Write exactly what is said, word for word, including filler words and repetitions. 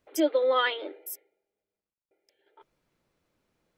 to the Lions.